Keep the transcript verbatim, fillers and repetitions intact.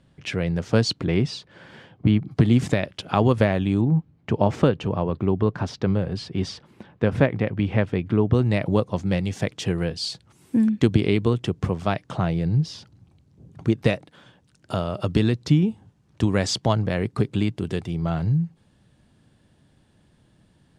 in the first place. We believe that our value to offer to our global customers is the fact that we have a global network of manufacturers mm. to be able to provide clients with that uh, ability to respond very quickly to the demand